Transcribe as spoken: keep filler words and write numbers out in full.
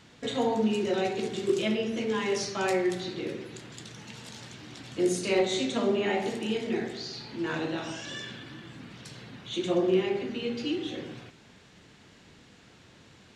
told me that I could do anything I aspired to do. Instead, she told me I could be a nurse, not a doctor. She told me I could be a teacher.